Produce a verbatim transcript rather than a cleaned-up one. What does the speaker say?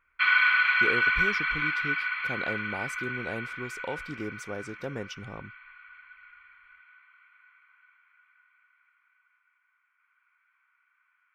Die europäische Politik kann einen maßgebenden Einfluss auf die Lebensweise der Menschen haben.